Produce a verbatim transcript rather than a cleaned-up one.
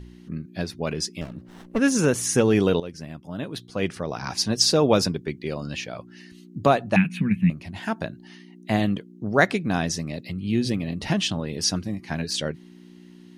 as what is in. Well, this is a silly little example, and it was played for laughs, and it so wasn't a big deal in the show. But that sort of thing can happen. And recognizing it and using it intentionally is something that kind of started